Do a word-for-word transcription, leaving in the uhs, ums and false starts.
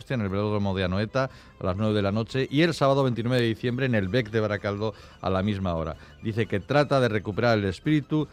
en el velódromo de Anoeta a las nueve de la noche y el sábado veintinueve de diciembre en el B E C de Baracaldo a la misma hora. Dice que trata de recuperar el espíritu